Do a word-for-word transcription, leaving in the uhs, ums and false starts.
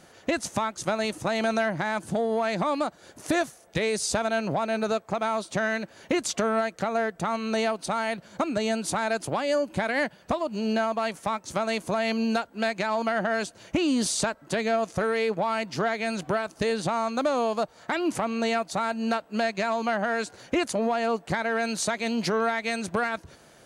It's Fox Valley Flame, and they're halfway home. fifty-seven and one into the clubhouse turn. It's Strike Color on the outside. On the inside, it's Wildcatter, followed now by Fox Valley Flame. Nutmeg Elmerhurst, he's set to go three wide. Dragon's Breath is on the move. And from the outside, Nutmeg Elmerhurst, it's Wildcatter in second. Dragon's Breath